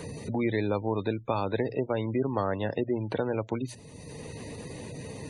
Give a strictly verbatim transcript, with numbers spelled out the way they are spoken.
Eseguire il lavoro del padre e va in Birmania ed entra nella polizia.